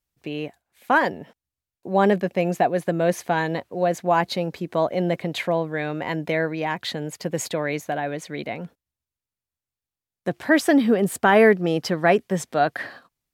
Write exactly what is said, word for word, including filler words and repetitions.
be fun. One of the things that was the most fun was watching people in the control room and their reactions to the stories that I was reading. The person who inspired me to write this book